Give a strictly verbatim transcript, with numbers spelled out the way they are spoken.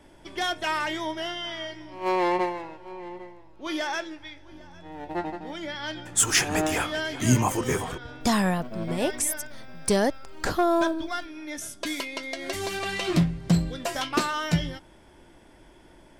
جدع يومين ويا قلبي ويا قلبي. سوشيال ميديا قيمة فور ايفر. Arab Mixed دوت كوم. بتونس بيك وانت معايا